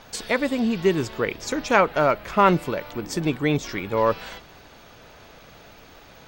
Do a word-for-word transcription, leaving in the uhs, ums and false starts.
Everything he did is great. Search out uh, Conflict with Sidney Greenstreet, or